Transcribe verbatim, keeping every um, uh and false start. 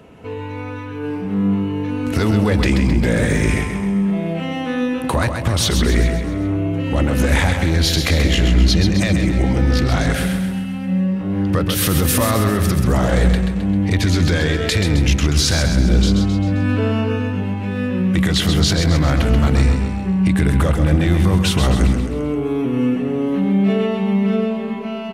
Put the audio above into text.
The wedding day. Quite possibly one of the happiest occasions in any woman's life. But for the father of the bride, it is a day tinged with sadness. Because for the same amount of money, he could have gotten a new Volkswagen.